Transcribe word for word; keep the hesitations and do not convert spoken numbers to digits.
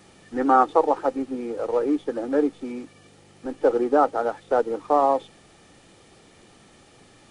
لما صرح به الرئيس الأمريكي من تغريدات على حسابه الخاص